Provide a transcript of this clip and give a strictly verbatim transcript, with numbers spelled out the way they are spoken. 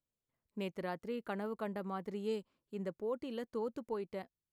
நேத்து ராத்திரி கனவு கண்ட மாதிரியே இந்த போட்டில தோத்து போயிட்டேன்.